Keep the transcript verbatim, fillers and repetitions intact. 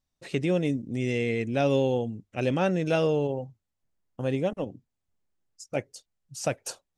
objetivo ni, ni del lado alemán ni del lado americano. Exacto, exacto.